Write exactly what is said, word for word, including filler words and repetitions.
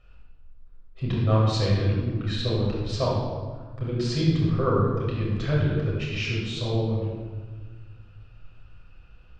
He did not say that it would be so with himself, but it seemed to her that he intended that she should so.